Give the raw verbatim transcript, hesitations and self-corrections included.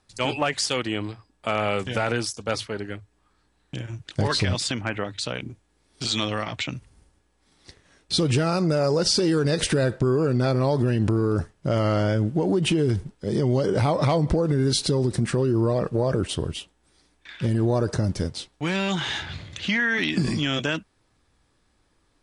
don't like sodium, uh, yeah. that is the best way to go. Yeah, or Excellent. calcium hydroxide is another option. So, John, uh, let's say you're an extract brewer and not an all-grain brewer. Uh, what would you, you know, what, how, how important it is still to control your raw water source and your water contents? Well, here, you know, that